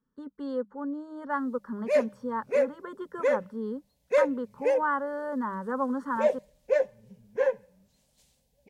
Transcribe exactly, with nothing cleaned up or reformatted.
E P F अ नि रां बोखांनाय खान्थिया ओरैबायदि गोब्राब दि आं बेखौ आरो नाजाबावनो सानासै।